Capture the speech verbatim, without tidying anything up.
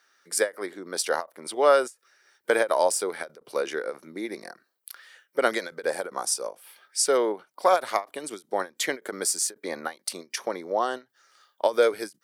exactly who Mister Hopkins was, but had also had the pleasure of meeting him. But I'm getting a bit ahead of myself. So, Clyde Hopkins was born in Tunica, Mississippi in nineteen twenty-one, although his